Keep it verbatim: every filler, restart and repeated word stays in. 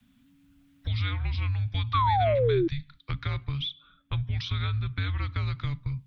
Poseu-los en un pot de vidre hermètic, a capes, empolsegant de pebre cada capa.